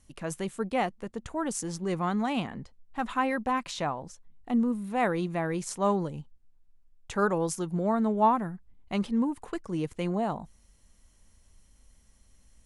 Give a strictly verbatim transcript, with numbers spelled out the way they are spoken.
because they forget that the tortoises live on land, have higher back shells, and move very, very slowly. Turtles live more in the water and can move quickly if they will.